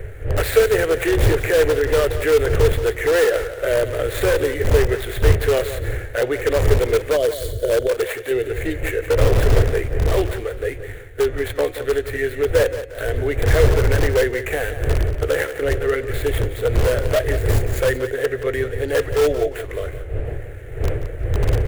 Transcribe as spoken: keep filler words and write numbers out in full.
I certainly have a duty of care with regard to during the course of their career, um, and certainly if they were to speak to us, uh, we can offer them advice uh, what they should do in the future, but ultimately, ultimately, the responsibility is with them. Um, we can help them in any way we can, but they have to make their own decisions, and uh, that is the same with everybody in every, all walks of life.